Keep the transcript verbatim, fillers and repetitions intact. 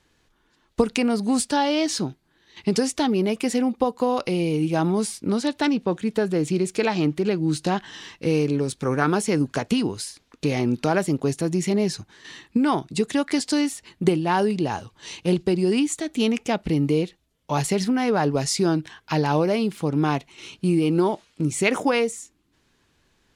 porque nos gusta eso. Entonces también hay que ser un poco, eh, digamos, no ser tan hipócritas de decir es que a la gente le gusta eh, los programas educativos, que en todas las encuestas dicen eso. No, yo creo que esto es de lado y lado. El periodista tiene que aprender o hacerse una evaluación a la hora de informar y de no ni ser juez,